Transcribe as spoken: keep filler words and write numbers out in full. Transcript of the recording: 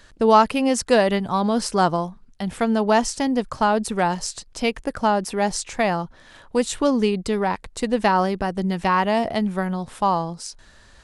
The walking is good and almost level, and from the west end of Cloud's Rest, take the Cloud's Rest Trail, which will lead direct to the valley by the Nevada and Vernal Falls.